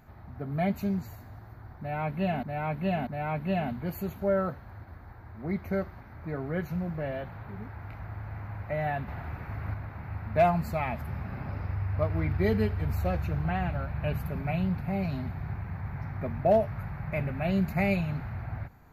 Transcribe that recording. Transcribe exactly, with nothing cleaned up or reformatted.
dimensions. Now again, now again, now again, this is where we took the original bed mm-hmm. and downsized it. But we did it in such a manner as to maintain the bulk and to maintain